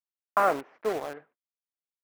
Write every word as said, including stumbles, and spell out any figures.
anstår